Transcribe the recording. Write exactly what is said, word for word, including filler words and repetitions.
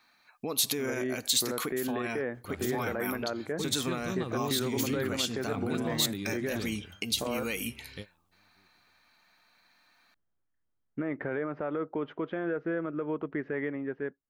Want to do a, a just a quick fire, quick fire round. So I just want to ask you a few questions that I'm going to ask every interviewee. नहीं खड़े मसालों कुछ कुछ हैं जैसे मतलब वो तो पीसेंगे नहीं, जैसे